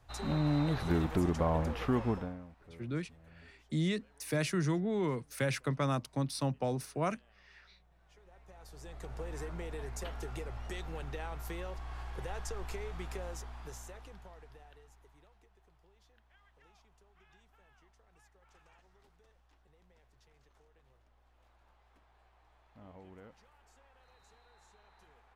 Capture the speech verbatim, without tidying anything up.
Hum, estrutura ball, trickle down. Os dois. E fecha o jogo, fecha o campeonato contra o São Paulo fora. I'll hold out.